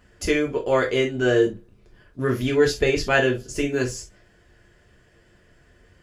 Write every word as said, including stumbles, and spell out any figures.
tube or in the reviewer space might have seen this